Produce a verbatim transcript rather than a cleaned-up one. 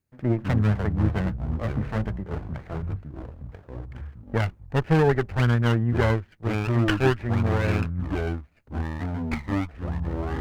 Some graphic user up in front of you. Yeah, that's a really good point. I know you guys were encouraging more